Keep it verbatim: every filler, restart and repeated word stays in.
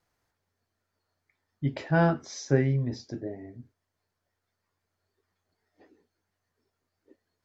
You can't see Mister Dan.